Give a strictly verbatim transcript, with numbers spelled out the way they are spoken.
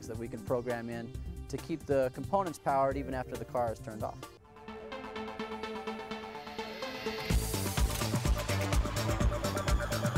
that we can program in to keep the components powered even after the car is turned off.